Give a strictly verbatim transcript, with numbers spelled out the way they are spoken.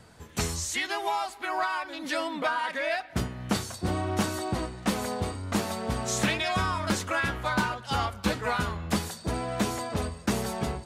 See the walls be rocking June back up.